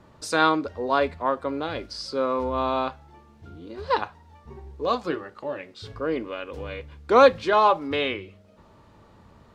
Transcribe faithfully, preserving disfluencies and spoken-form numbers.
sound like Arkham Knight. So, uh, yeah. Lovely recording screen, by the way. Good job, me!